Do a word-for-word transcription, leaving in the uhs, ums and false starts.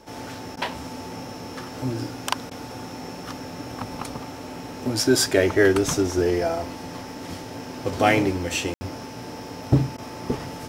was this guy here. This is a uh, a binding machine.